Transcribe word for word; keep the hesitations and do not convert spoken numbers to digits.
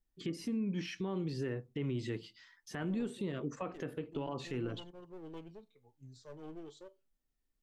kesin düşman bize demeyecek. Sen Ya diyorsun ya, ufak tefek doğal şeyler. zamanlarda olabilir ki bu. İnsanoğlu olsa